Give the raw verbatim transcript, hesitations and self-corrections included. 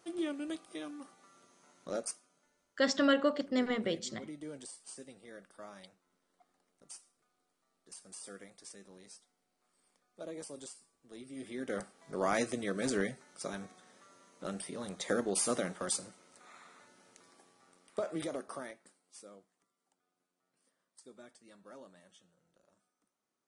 Well, that's customer को कितने में बेचना है? What are you doing just sitting here and crying? That's disconcerting to say the least. But I guess I'll just leave you here to writhe in your misery, because I'm an unfeeling, terrible Southern person. But we got our crank, so let's go back to the Umbrella Mansion and uh,